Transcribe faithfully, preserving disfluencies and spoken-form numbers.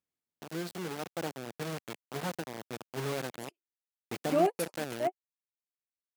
No es un lugar para conocer mucho. ¿No vas a conocer un lugar así? Está muy Yo cerca de escuché